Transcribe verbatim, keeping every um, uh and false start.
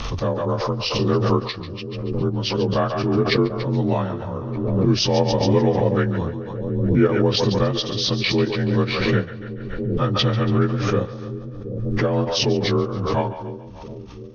Without reference to their virtues, we must go back to Richard of the Lionheart, who saw but little of England, yet was the best essentially English king, and to Henry the Fifth, gallant soldier and conqueror.